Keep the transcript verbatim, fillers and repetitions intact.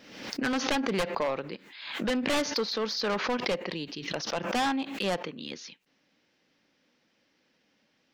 Nonostante gli accordi, ben presto sorsero forti attriti tra Spartani e Ateniesi.